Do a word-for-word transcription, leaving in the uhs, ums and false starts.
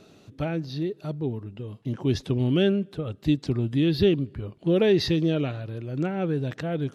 Equipaggi a bordo. In questo momento, a titolo di esempio, vorrei segnalare la nave da carico